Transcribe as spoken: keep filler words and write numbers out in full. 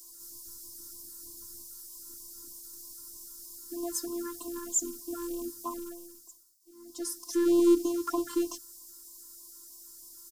And that's when you recognize it, you're in one moment, just creating complete